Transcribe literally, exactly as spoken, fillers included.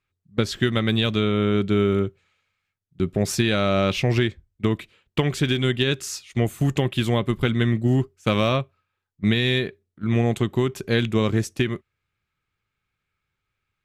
parce que ma manière de, de, de penser a changé. Donc, tant que c'est des nuggets, je m'en fous. Tant qu'ils ont à peu près le même goût, ça va. Mais mon entrecôte, elle, doit rester...